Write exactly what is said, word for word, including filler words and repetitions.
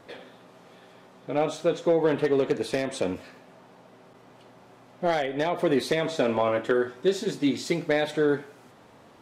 So now let's, let's go over and take a look at the Samson. Alright, now for the Samsung monitor. This is the SyncMaster